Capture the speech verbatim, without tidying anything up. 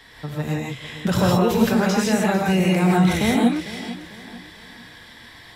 ובכל הרוב מקווה שזה עבד גם עליכם.